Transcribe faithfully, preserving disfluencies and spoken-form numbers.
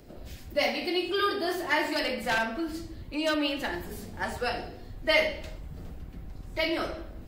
Then you can include this as your examples in your mains answers as well. Then tenure.